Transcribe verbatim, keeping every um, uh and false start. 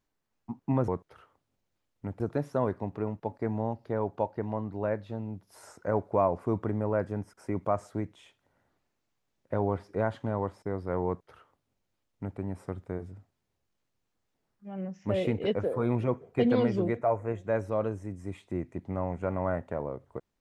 Mas outro. Não tens atenção, eu comprei um Pokémon que é o Pokémon Legends. É o qual? Foi o primeiro Legends que saiu para a Switch. É o Arce- Eu acho que não é o Arceus, é outro. Não tenho a certeza. Mas não Mas sei. sim, Eu te- foi um jogo que eu tenho também joguei azul. talvez dez horas e desisti. Tipo, não, já não é aquela coisa.